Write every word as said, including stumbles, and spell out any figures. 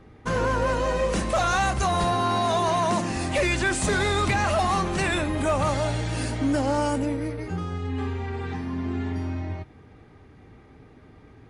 봐도 잊을 수가 없는 걸 나를